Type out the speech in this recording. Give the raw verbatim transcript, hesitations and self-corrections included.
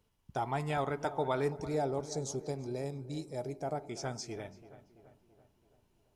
Tamaina horretako balentria lortzen zuten lehen bi herritarrak izan ziren.